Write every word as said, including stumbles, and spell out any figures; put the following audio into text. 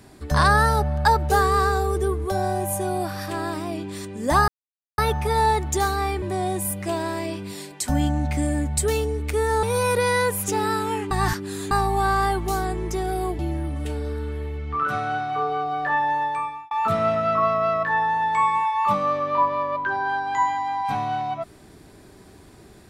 Up above the world so high, like a dime the sky, twinkle, twinkle, little star, how I wonder you are.